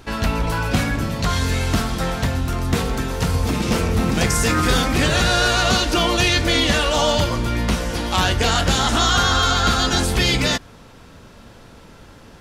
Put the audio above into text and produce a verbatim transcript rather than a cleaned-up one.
Mexican girl, don't leave me alone. I got a